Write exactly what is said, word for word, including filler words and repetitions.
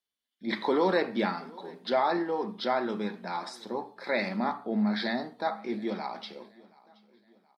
Il colore è bianco, giallo, giallo-verdastro, crema o magenta e violaceo.